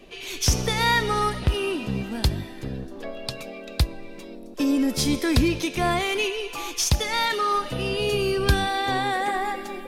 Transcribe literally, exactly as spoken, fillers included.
してもいいわ命と引き換えにしてもいいわ